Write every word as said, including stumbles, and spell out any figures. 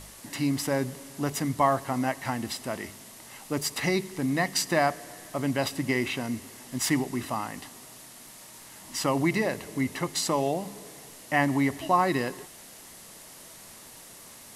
The team said, let's embark on that kind of study. Let's take the next step of investigation and see what we find. So we did. We took Soul and we applied it